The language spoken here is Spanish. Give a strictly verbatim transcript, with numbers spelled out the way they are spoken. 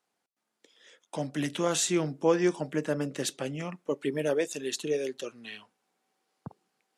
Completó así un podio completamente español por primera vez en la historia del torneo.